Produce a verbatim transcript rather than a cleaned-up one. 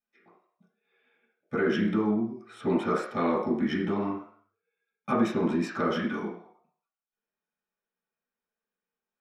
Pre Židov som sa stal akoby Židom, aby som získal Židov.